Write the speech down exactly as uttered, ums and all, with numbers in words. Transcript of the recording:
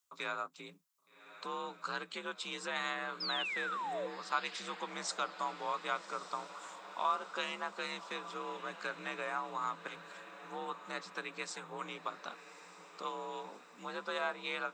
वगैरह की। तो घर की जो चीज़ें हैं मैं फिर वो सारी चीज़ों को मिस करता हूँ, बहुत याद करता हूँ। और कहीं न कहीं फिर जो मैं करने गया हूँ वहाँ पे वो उतने अच्छे तरीके से हो नहीं पाता। तो मुझे तो यार ये लग